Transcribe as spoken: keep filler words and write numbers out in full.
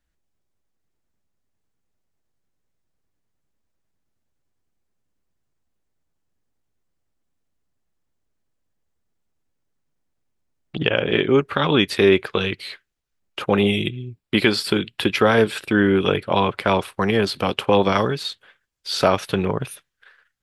Yeah, it would probably take like twenty because to to drive through like all of California is about twelve hours south to north.